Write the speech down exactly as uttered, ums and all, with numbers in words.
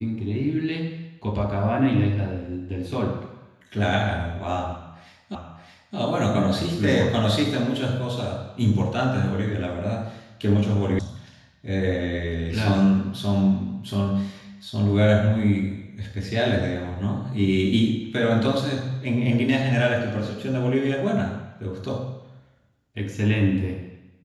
increíble, Copacabana y la Isla del, del Sol. Claro, wow. Ah, bueno, conociste, Luego, conociste muchas cosas importantes de Bolivia, la verdad, que muchos bolivianos eh, claro, son, son, son, son lugares muy especiales, digamos, ¿no? Y, y- pero entonces, en, en líneas generales, tu percepción de Bolivia es buena, ¿te gustó? excelente.